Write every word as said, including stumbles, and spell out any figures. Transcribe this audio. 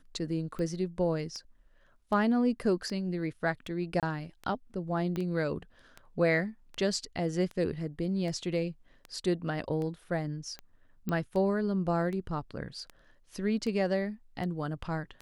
to the inquisitive boys, finally coaxing the refractory Guy up the winding road, where, just as if it had been yesterday, stood my old friends, my four Lombardy poplars, three together and one apart.